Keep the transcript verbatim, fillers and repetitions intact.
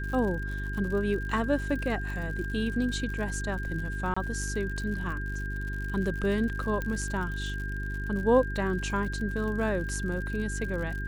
Oh, and will you ever forget her the evening she dressed up in her father's suit and hat, and the burned cork moustache, and walked down Tritonville Road smoking a cigarette